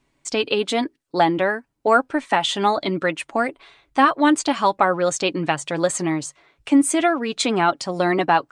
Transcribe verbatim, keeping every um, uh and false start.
estate agent, lender, or professional in Bridgeport that wants to help our real estate investor listeners, consider reaching out to learn about